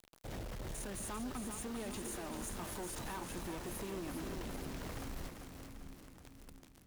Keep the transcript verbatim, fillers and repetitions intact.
So some of the ciliated cells are forced out of the epithelium.